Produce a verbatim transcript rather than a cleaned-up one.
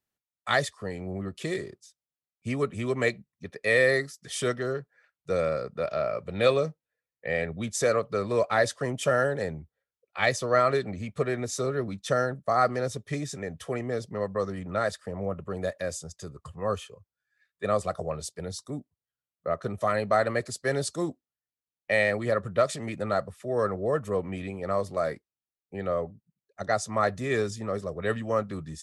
ice cream when we were kids. He would he would make get the eggs, the sugar, the the uh, vanilla, and we'd set up the little ice cream churn and ice around it, and he put it in the cylinder. We churned five minutes a piece, and then twenty minutes, me and my brother eating ice cream. I wanted to bring that essence to the commercial. Then I was like, I wanted to spin and scoop, but I couldn't find anybody to make a spin and scoop. And we had a production meeting the night before and a wardrobe meeting, and I was like, you know, I got some ideas. You know, he's like, whatever you want to do, D